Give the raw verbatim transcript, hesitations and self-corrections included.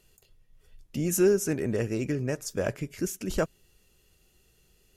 Diese sind in der Regel Netzwerke christlicher